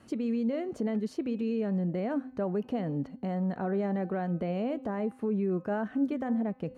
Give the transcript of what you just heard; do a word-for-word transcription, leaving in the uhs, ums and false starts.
십이 위는 지난주 십일 위였는데요. The Weeknd and Ariana Grande의 Die For You가 한 계단 하락했고